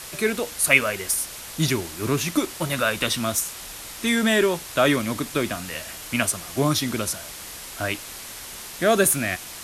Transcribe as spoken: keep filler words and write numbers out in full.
いけると幸いです。以上よろしくお願いいたしますっていうメールを太陽に送っといたんで、皆様ご安心ください。はい。ではですね、